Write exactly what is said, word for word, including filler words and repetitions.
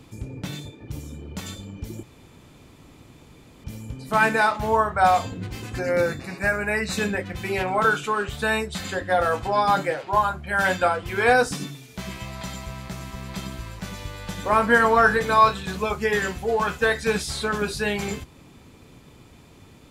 To find out more about the contamination that can be in water storage tanks, check out our blog at ron perrin dot U S. Ron Perrin Water Technologies is located in Fort Worth, Texas, servicing